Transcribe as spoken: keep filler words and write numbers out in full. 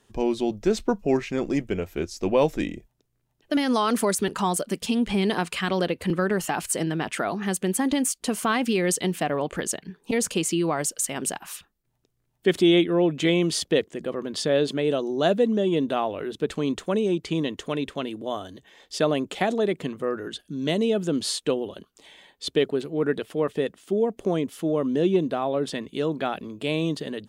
The proposal disproportionately benefits the wealthy. The man law enforcement calls the kingpin of catalytic converter thefts in the metro has been sentenced to five years in federal prison. Here's K C U R's Sam Zeff. fifty-eight-year-old James Spick, the government says, made eleven million dollars between twenty eighteen and twenty twenty-one selling catalytic converters, many of them stolen. Spick was ordered to forfeit four point four million dollars in ill-gotten gains and a